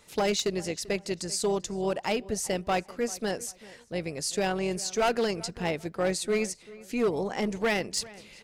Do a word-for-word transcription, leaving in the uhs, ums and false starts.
Inflation is expected to soar toward eight percent by Christmas, leaving Australians struggling to pay for groceries, fuel and rent.